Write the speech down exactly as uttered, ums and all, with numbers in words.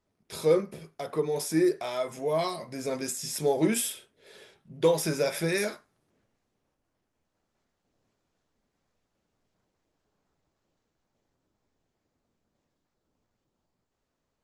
Trump a commencé à avoir des investissements russes dans ses affaires.